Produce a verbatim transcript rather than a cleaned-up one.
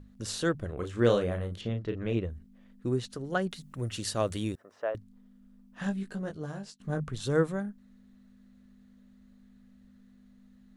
The serpent was really an enchanted maiden, who was delighted when she saw the youth, and said, "Have you come at last, my preserver?"